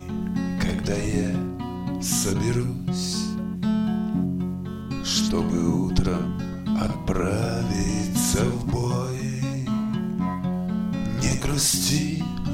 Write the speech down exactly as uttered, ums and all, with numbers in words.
когда я соберусь, чтобы утром отправиться в бой. Не грусти,